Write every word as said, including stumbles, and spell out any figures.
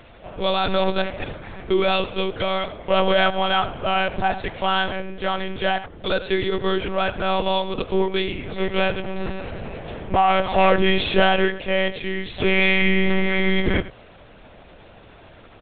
Well, I know that. Who else, Lucar? Well, we have one outside, Patrick Klein and Johnny Jack. Let's hear your version right now, along with the four B's. We're glad to... My heart is shattered, can't you see?